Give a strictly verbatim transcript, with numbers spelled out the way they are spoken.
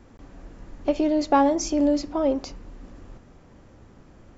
If you lose balance, you lose a point.